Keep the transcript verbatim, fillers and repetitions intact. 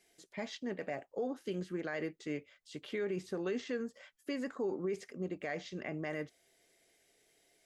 passionate about all things related to security solutions, physical risk mitigation and management.